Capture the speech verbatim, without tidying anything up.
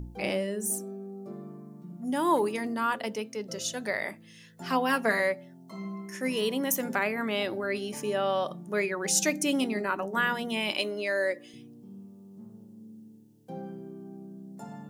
is, no, you're not addicted to sugar. However, creating this environment where you feel, where you're restricting and you're not allowing it, and you're